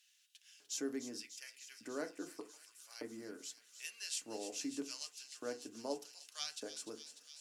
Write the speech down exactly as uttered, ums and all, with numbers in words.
Serving as executive director for five years. In this role, she developed and directed multiple projects with